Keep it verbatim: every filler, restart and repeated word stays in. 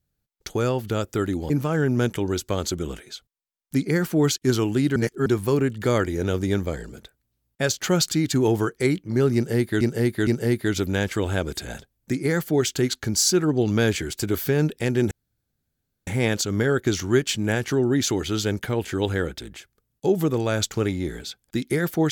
twelve point thirty-one Environmental Responsibilities. The Air Force is a leader and a devoted guardian of the environment. As trustee to over eight million acres and acres and acres of natural habitat, the Air Force takes considerable measures to defend and enhance America's rich natural resources and cultural heritage. Over the last twenty years, the Air Force